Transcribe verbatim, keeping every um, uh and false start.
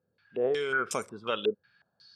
Det är ju faktiskt väldigt